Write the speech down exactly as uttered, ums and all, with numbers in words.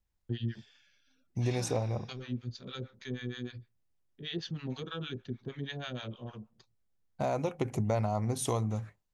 طيب. اديني سهلة بقى. طيب أسألك، آه، إيه اسم المجرة اللي بتنتمي لها الأرض؟ آه ضرب التبانة يا عم، إيه السؤال ده؟